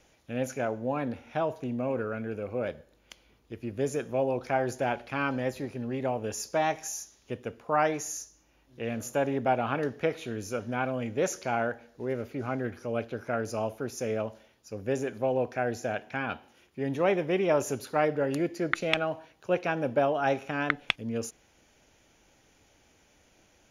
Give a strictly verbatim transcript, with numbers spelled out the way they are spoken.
and it's got one healthy motor under the hood. If you visit Volo Cars dot com, that's where you can read all the specs, get the price, and study about one hundred pictures of not only this car, but we have a few hundred collector cars all for sale. So visit Volo Cars dot com. If you enjoy the video, subscribe to our YouTube channel, click on the bell icon, and you'll